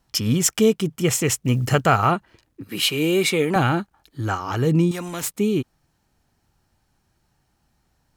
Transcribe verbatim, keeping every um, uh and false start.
Cheesecake इत्यस्य स्निग्धता विशेषेण लालनीयम् अस्ति।